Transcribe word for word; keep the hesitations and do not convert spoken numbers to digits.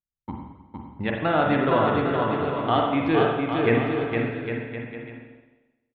ഞാൻ ആദ്യം ഇവിടെ വന്നിട്ട് ആ ടീച്ചർ